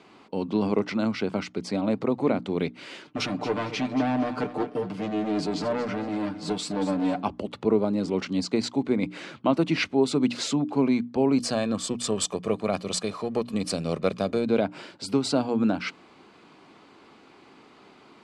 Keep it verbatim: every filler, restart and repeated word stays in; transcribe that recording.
od dlhoročného šéfa špeciálnej prokuratúry. Dušan Kováčik má na krku obvinenie zo založenia, zosnovania a podporovania zločineckej skupiny. Mal totiž pôsobiť v súkolí policajno-sudcovsko-prokurátorskej chobotnice Norberta Bödera s dosahom na